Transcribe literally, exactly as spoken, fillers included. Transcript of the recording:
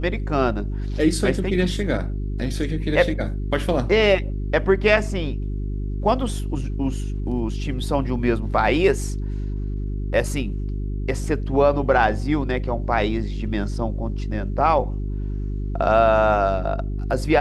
americana. É isso aí Mas que eu tem... queria chegar. É isso aí que eu queria é, chegar. Pode falar. É, é porque, assim, quando os, os, os, os times são de um mesmo país, é assim, excetuando o Brasil, né, que é um país de dimensão continental, uh, as viagens